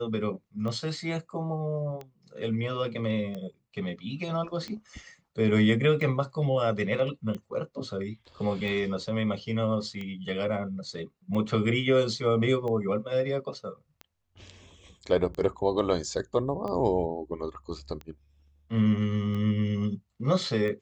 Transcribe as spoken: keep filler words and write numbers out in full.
pero no sé si es como el miedo a que me, que me piquen o algo así, pero yo creo que es más como a tener algo en el cuerpo, ¿sabes? Como que, no sé, me imagino si llegaran, no sé, muchos grillos encima mío, como que igual me daría cosas. Claro, pero es como con los insectos nomás o con otras cosas también. Mm, no sé,